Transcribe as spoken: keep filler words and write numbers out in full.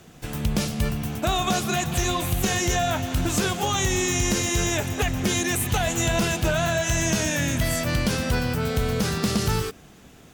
Возвратился я живой, так перестань рыдать.